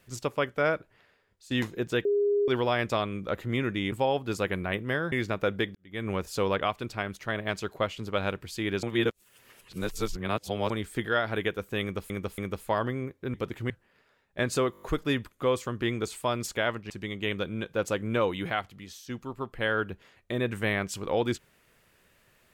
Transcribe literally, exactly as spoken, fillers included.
and stuff like that. So you've, it's like reliant on a community involved is like a nightmare. It's not that big to begin with. So like oftentimes trying to answer questions about how to proceed is and that's just not so much when you figure out how to get the thing, the thing, the thing, the farming, but the community. And so it quickly goes from being this fun scavenging to being a game that that's like, no, you have to be super prepared in advance with all these